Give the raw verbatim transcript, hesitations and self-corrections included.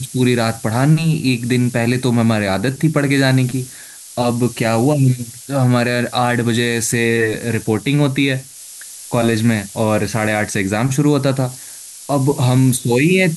पूरी रात पढ़ा नहीं। एक दिन पहले तो हमारी आदत थी पढ़ के जाने की। अब क्या हुआ, हम हमारे आठ बजे से रिपोर्टिंग होती है कॉलेज में और साढ़े आठ से एग्ज़ाम शुरू होता था। अब हम सोई हैं